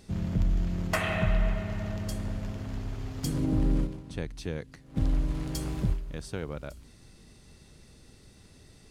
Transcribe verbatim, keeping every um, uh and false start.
Check, check. Yeah, sorry about that.